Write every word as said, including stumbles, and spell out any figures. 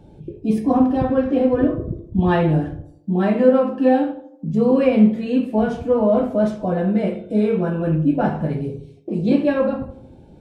इसको हम क्या बोलते हैं बोलो, माइनर। माइनर ऑफ क्या, जो एंट्री फर्स्ट रो और फर्स्ट कॉलम में ए वन वन की बात करेंगे, तो ये क्या होगा,